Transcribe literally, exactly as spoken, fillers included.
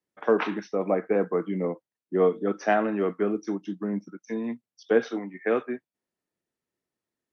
perfect and stuff like that, but you know, your your talent, your ability, what you bring to the team, especially when you're healthy,